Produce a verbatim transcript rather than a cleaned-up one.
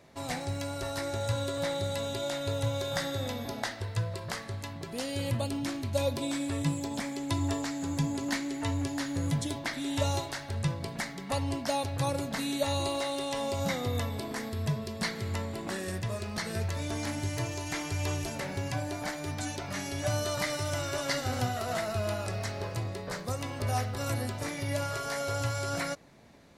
बेबंदगी किया बंद कर दिया, बेबंदगी किया बंद कर दिया।